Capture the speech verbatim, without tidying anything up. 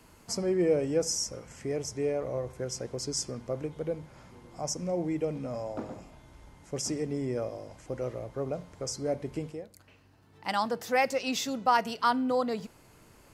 So maybe uh, yes, uh, fears there or fear psychosis from public, but then as of now we don't uh, foresee any uh, further uh, problem because we are taking care. And on the threat issued by the unknown